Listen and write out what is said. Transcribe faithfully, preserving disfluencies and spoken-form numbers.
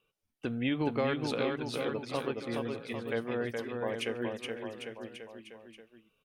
The Mughal Gardens opens for the public viewing in February through March every year.